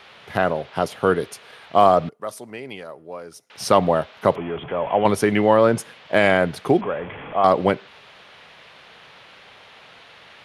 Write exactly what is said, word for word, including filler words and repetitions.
panel has heard it. Um, WrestleMania was somewhere a couple years ago. I want to say New Orleans, and Cool Greg uh, went